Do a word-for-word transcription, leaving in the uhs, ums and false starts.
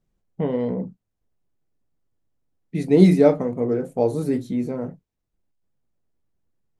Hmm. Biz neyiz ya kanka, böyle fazla zekiyiz ha.